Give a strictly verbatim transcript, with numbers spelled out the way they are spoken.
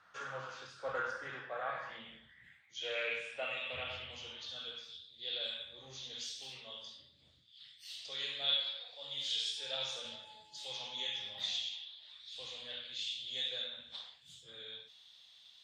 może się składać z wielu parafii, że w danej parafii może być nawet wiele różnych wspólnot, to jednak oni wszyscy razem tworzą jedność, tworzą jakiś jeden